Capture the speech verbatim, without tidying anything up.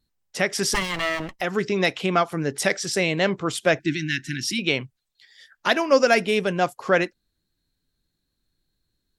Texas A and M, everything that came out from the Texas A and M perspective in that Tennessee game. I don't know that I gave enough credit